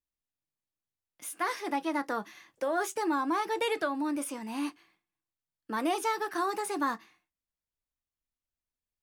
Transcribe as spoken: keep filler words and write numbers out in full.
スタッフだけだとどうしても甘えが出ると思うんですよね。マネージャーが顔を出せば。